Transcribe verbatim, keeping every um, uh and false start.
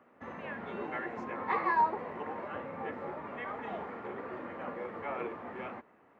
Uh-oh. Got it, yeah.